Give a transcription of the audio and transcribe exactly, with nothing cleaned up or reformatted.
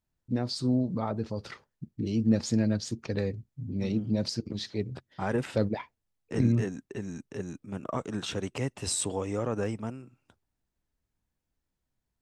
نفسه بعد فترة، نعيد نفسنا نفس الكلام، نعيد مم. نفس المشكلة. عارف. طب لح ال مم. ال ال ال من أ- الشركات الصغيرة دايما